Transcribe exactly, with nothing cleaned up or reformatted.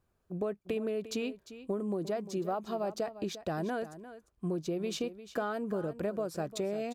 बडटी मेळची म्हूण म्हज्या जिवा भावाच्या इश्टानच म्हजे विशीं कान भरप रे बॉसाचे.